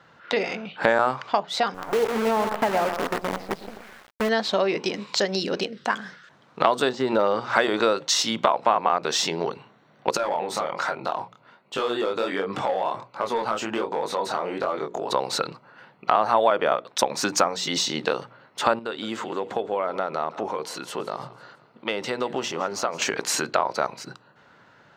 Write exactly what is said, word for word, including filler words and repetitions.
对，哎呀，好像啊，我我没有太了解这件事情，因为那时候有点争议，有点大。然后最近呢，还有一个七宝爸妈的新闻，我在网络上有看到，就是有一个原 po 啊，他说他去遛狗的时候，常遇到一个国中生，然后他外表总是脏兮兮的，穿的衣服都破破烂烂啊，不合尺寸啊，每天都不喜欢上学，迟到这样子。